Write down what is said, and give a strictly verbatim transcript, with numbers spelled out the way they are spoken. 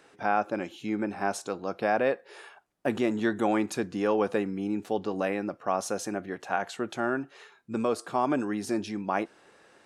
path and a human has to look at it, again, you're going to deal with a meaningful delay in the processing of your tax return. The most common reasons you might